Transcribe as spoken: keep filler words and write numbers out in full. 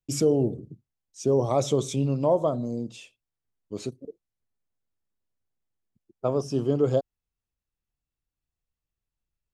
seu, seu raciocínio novamente. Você estava se vendo